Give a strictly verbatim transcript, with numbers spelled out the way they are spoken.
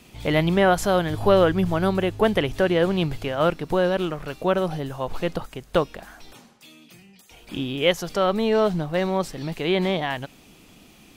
El anime basado en el juego del mismo nombre cuenta la historia de un investigador que puede ver los recuerdos de los objetos que toca. Y eso es todo, amigos, nos vemos el mes que viene. Ah, no.